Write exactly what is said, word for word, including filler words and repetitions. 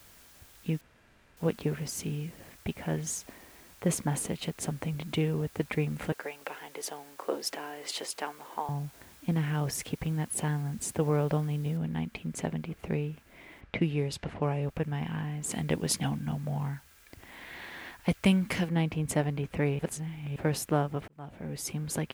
you what you receive, because this message had something to do with the dream flickering behind his own closed eyes just down the hall, in a house keeping that silence the world only knew in nineteen seventy-three, two years before I opened my eyes, and it was known no more. I think of nineteen seventy-three as a first love of a lover who seems like